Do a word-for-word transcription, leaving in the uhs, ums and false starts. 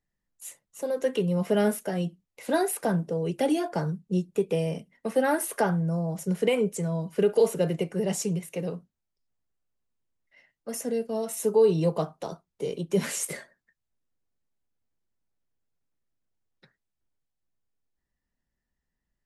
その時にもフランス館い、フランス館とイタリア館に行ってて、まあフランス館のそのフレンチのフルコースが出てくるらしいんですけど、まあそれがすごい良かったって言ってました。